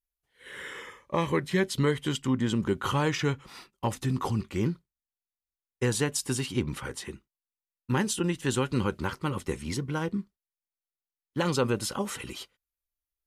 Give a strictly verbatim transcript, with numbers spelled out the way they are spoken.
»Ach, und jetzt möchtest du diesem Gekreische auf den Grund gehen?« Er setzte sich ebenfalls hin. »Meinst du nicht, wir sollten heute Nacht mal auf der Wiese bleiben? Langsam wird es auffällig.